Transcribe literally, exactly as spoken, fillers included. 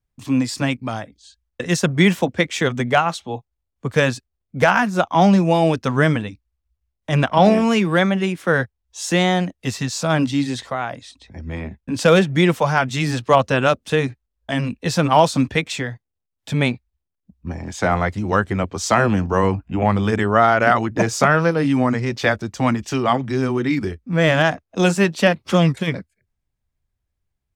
from these snake bites. It's a beautiful picture of the gospel because God's the only one with the remedy. And the only remedy for sin is his son, Jesus Christ. Amen. And so it's beautiful how Jesus brought that up too. And it's an awesome picture to me. Man, it sounds like you working up a sermon, bro. You want to let it ride out with that sermon or you want to hit chapter twenty-two? I'm good with either. Man, I, let's hit chapter twenty-two.